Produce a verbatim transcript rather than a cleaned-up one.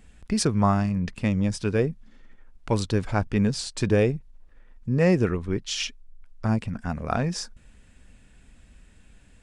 Peace of mind came yesterday, positive happiness today, neither of which I can analyze.